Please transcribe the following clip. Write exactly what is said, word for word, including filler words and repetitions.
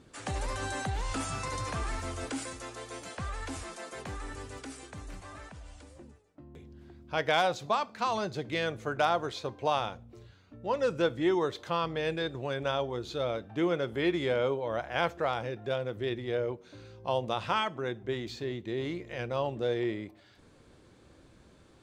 Hi guys, Bob Collins again for Diver Supply. One of the viewers commented when I was uh, doing a video, or after I had done a video on the hybrid B C D and on the